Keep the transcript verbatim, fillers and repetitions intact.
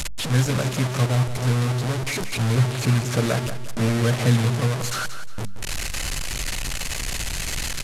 لازم اكيد طبعا زي ما قلت لك نروح كتير نتسلى وحلو خلاص.